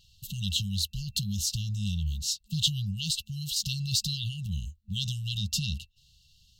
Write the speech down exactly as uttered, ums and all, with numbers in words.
Furniture is built to withstand the elements, featuring rust-proof stainless steel hardware, weather-ready teak,